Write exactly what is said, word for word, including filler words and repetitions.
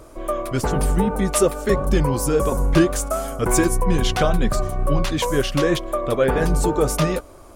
Wirst vom Freebeat zerfickt, den du selber pickst. Erzählst mir, ich kann nix und ich wär schlecht, dabei rennt sogar Snee